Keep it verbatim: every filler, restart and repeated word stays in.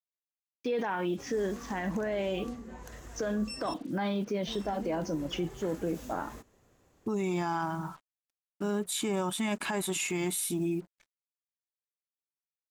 跌倒一次才会真懂那一件事到底要怎么去做，对吧？对呀、啊，而且我现在开始学习